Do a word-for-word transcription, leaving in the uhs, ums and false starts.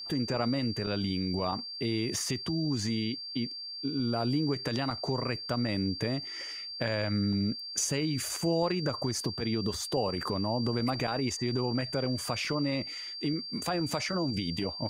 interamente la lingua, e se tu usi il, la lingua italiana correttamente ehm, sei fuori da questo periodo storico, no? Dove magari se io devo mettere un fascione, fai un fascione a un video, ok?